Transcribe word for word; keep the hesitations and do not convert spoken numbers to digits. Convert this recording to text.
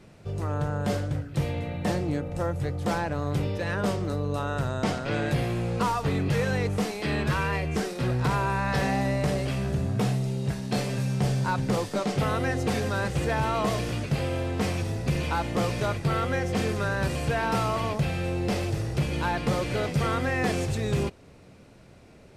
Rhyme, and you're perfect right on down the line. Are we really seeing eye to eye? I broke a promise to myself. I broke a promise to myself. I broke a promise to